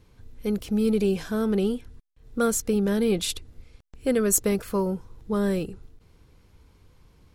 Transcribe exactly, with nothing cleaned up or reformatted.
and community harmony must be managed in a respectful way.